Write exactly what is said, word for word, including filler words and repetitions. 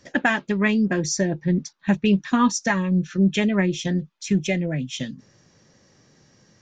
about the rainbow serpent have been passed down from generation to generation.